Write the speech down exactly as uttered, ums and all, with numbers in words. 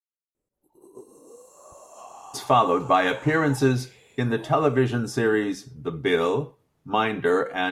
Followed by appearances in the television series The Bill, Minder, and